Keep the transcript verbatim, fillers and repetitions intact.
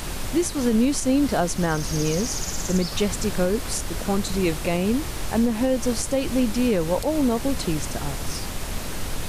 This was a new scene to us mountaineers. The majestic oaks, the quantity of game, and the herds of stately deer were all novelties to us.